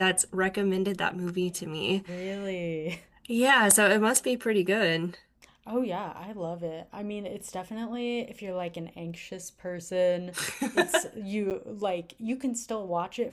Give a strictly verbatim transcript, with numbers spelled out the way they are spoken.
that's recommended that movie to me. Really? Yeah, so it must be pretty good. Oh yeah, I love it. I mean, it's definitely if you're like an anxious person, it's you like you can still watch it